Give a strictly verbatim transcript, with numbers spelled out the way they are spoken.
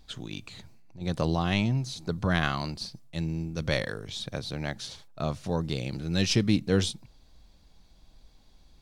next week. They get the Lions, the Browns, and the Bears as their next uh, four games. And there should be, there's,